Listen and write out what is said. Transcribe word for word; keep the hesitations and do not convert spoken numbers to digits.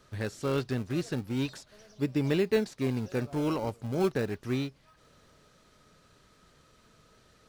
has surged in recent weeks, with the militants gaining control of more territory